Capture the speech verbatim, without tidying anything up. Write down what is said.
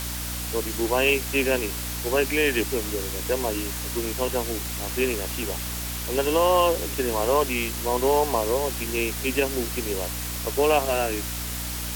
တော့ဒီဘူပိုင်းစေကန်းနေဘူပိုင်းကလင်းတွေဖွင့်ပြီးတော့ကျမကြီးအကူအညီထောက်ပံ့မှုပေးနေတာရှိပါလက်တော်အခြေအနေမှာတော့ဒီမောင်တော်မှာတော့ဒီနေ့အေးချမ်းမှုဖြစ်နေပါတယ်အကောလာဟာတွေ